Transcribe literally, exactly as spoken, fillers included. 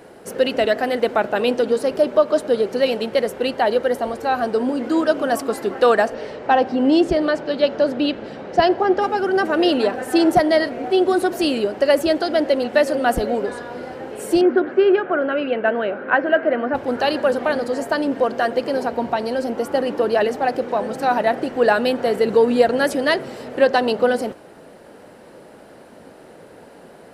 Es prioritario acá en el departamento. Yo sé que hay pocos proyectos de bien de interés prioritario, pero estamos trabajando muy duro con las constructoras para que inicien más proyectos V I P. ¿Saben cuánto va a pagar una familia? Sin tener ningún subsidio, trescientos veinte mil pesos más seguros. Sin subsidio por una vivienda nueva. A eso lo queremos apuntar y por eso para nosotros es tan importante que nos acompañen los entes territoriales para que podamos trabajar articuladamente desde el gobierno nacional, pero también con los entes